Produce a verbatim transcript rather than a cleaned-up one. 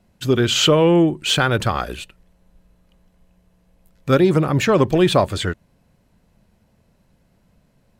that is so sanitized that even, I'm sure the police officer